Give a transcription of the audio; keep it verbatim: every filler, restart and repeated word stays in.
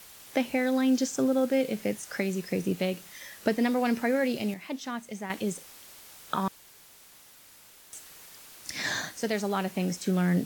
the hairline just a little bit if it's crazy, crazy big. But the number one priority in your headshots is that is on. So there's a lot of things to learn